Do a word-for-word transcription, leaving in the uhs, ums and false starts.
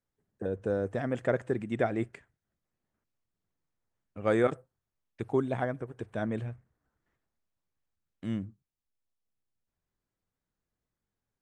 ت- ت- تعمل كاركتر جديد عليك. غيرت كل حاجة انت كنت بتعملها. امم.